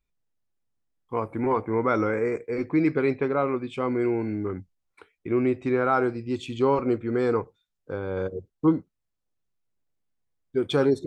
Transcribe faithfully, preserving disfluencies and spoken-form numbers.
Ottimo, ottimo, bello. E, e quindi per integrarlo, diciamo, in un, in un itinerario di dieci giorni più o meno, eh, tu- cioè, riesco